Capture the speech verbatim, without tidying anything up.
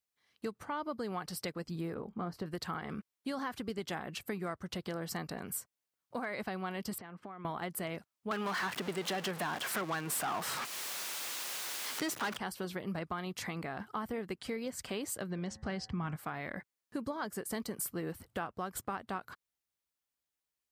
You'll probably want to stick with you most of the time. You'll have to be the judge for your particular sentence. Or if I wanted to sound formal, I'd say, one will have to be the judge of that for oneself. This podcast was written by Bonnie Trenga, author of The Curious Case of the Misplaced Modifier, who blogs at sentence sleuth dot blogspot dot com.